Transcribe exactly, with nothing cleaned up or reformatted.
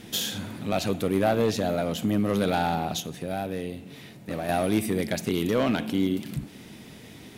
A las autoridades y a los miembros de la sociedad de, de Valladolid y de Castilla y León, aquí